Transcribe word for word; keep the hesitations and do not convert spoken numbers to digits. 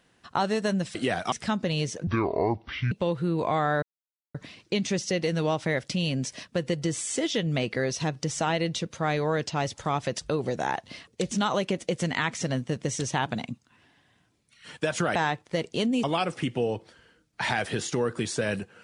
Other than the yeah. companies, there are people who are interested in the welfare of teens, but the decision makers have decided to prioritize profits over that. It's not like it's it's an accident that this is happening. That's right. The fact that in the a lot of people have historically said,